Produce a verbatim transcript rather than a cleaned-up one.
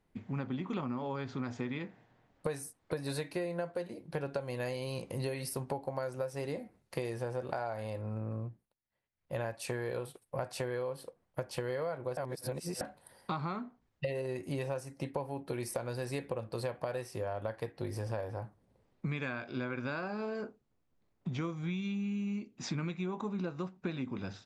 ¿Una película o no? ¿O es una serie? Pues, pues yo sé que hay una peli, pero también hay, yo he visto un poco más la serie, que esa es la en, en H B O, H B O, H B O, algo así. Ajá. Eh, y es así tipo futurista, no sé si de pronto se aparecía a la que tú dices a esa. Mira, la verdad, yo vi, si no me equivoco, vi las dos películas.